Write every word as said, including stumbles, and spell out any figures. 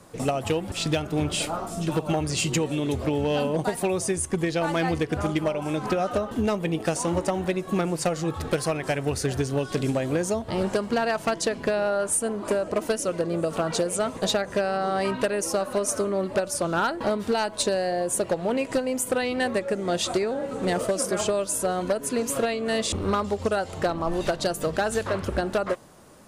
La job și de atunci, după cum am zis și job, nu lucru, o folosesc deja mai mult decât limba română câteodată. N-am venit ca să învăț, am venit mai mult să ajut persoane care vor să-și dezvolte limba engleză. Întâmplarea face că sunt profesor de limbă franceză, așa că interesul a fost unul personal. Îmi place să comunic în limbi străine de când mă știu. Mi-a fost ușor să învăț limbi străine și m-am bucurat că am avut această ocazie pentru că într-adevăr